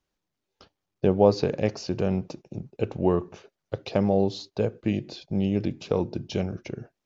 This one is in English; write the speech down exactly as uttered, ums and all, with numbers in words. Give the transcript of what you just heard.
There was an accident at work. A camel stampede nearly killed the janitor.